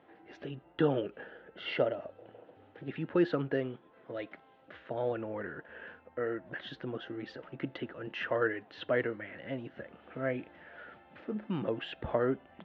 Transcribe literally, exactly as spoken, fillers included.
is they don't shut up. Like, if you play something like Fallen Order, or that's just the most recent one, you could take Uncharted, Spider-Man, anything, right? For the most part,